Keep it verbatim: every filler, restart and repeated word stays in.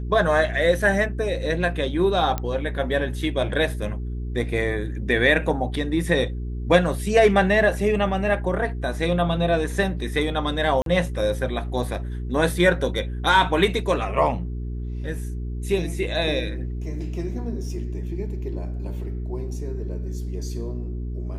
Bueno, a- a esa gente es la que ayuda a poderle cambiar el chip al resto, ¿no? De que, de ver como quien dice, bueno, sí hay manera, sí hay una manera correcta, sí hay una manera decente, sí hay una manera honesta de hacer las cosas. No es cierto que, ah, político ladrón. Es, sí, sí, Que, que, eh, que, que déjame decirte, fíjate que la, la frecuencia de la desviación humana